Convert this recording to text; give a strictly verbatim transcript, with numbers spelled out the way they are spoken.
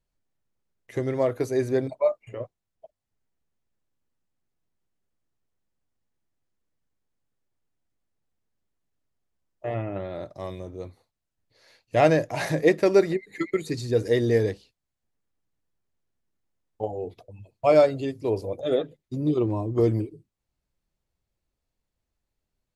Kömür markası ezberinde var mı şu an? Ha, anladım. Yani et alır gibi kömür seçeceğiz elleyerek. Oo, tamam. Bayağı incelikli o zaman. Evet. Dinliyorum abi, bölmeyeyim.